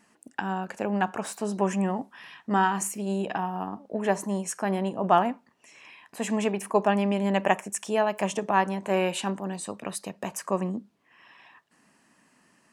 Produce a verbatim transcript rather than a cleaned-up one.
kterou naprosto zbožňuji. Má svý úžasný skleněný obaly, což může být v koupelně mírně nepraktický, ale každopádně ty šampony jsou prostě peckovní.